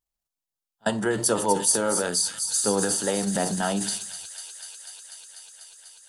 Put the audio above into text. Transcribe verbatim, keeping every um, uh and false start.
Hundreds of observers saw the flame that night.